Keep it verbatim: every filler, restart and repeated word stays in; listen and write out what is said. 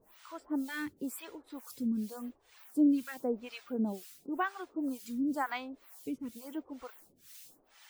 खौ सानना एसे उसुखुथु मोनदों। जोंनि बादायगिरिफोरनाव गोबां रोखोमनि दिहुनजानाय बेसादनि रोखोमफोर